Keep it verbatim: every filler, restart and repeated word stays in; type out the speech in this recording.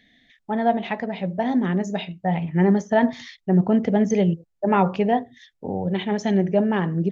وانا بعمل حاجه بحبها مع ناس بحبها. يعني انا مثلا لما كنت بنزل الجامعه وكده، وان احنا مثلا نتجمع نجيب